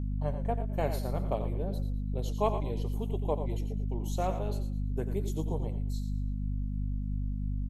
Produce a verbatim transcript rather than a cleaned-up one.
En cap cas seran vàlides les còpies o fotocòpies compulsades d'aquests documents.